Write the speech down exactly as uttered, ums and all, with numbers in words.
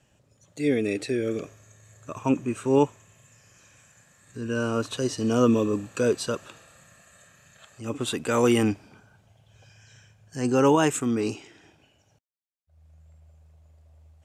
Deer in there too. I got, got honked before, but uh, I was chasing another mob of goats up the opposite gully and they got away from me.